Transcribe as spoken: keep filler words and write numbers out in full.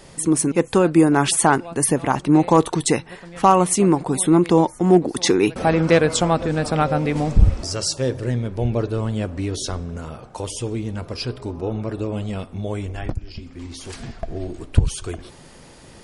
smo se, jer to je bio naš san, da se vratimo kod kuće. Hvala svima koji su nam to omogućili. Za sve vreme bombardovanja bio sam na Kosovu i na početku bombardovanja moji najbliži bili su u Turskoj.